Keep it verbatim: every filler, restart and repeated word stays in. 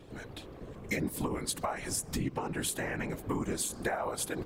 influenced by his deep understanding of Buddhist, Taoist, and